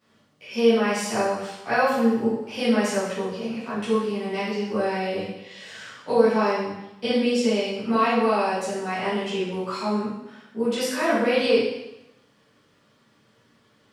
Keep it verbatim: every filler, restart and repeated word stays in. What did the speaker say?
hear myself, I often hear myself talking. If I'm talking in a negative way, or if I'm in a meeting, my words and my energy will come, will just kind of radiate